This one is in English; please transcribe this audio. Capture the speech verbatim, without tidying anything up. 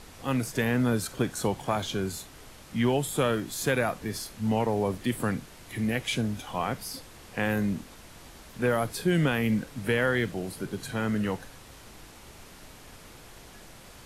understand those clicks or clashes, you also set out this model of different connection types, and there are two main variables that determine your